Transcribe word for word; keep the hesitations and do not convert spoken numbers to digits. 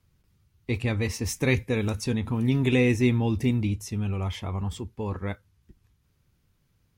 E che avesse strette relazioni con gli inglesi molti indizi me lo lasciavano supporre.